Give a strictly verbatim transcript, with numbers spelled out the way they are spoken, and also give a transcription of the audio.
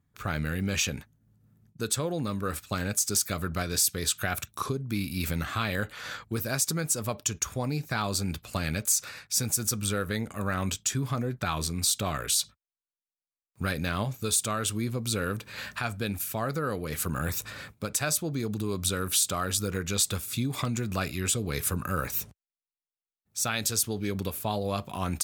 Primary mission. The total number of planets discovered by this spacecraft could be even higher, with estimates of up to twenty thousand planets since it's observing around two hundred thousand stars. Right now, the stars we've observed have been farther away from Earth, but TESS will be able to observe stars that are just a few hundred light years away from Earth. Scientists will be able to follow up on